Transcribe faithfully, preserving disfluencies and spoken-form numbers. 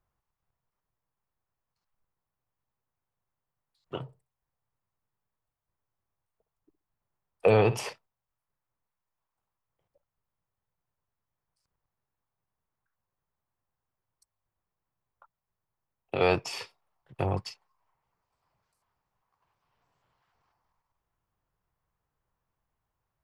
Evet. Evet. Evet.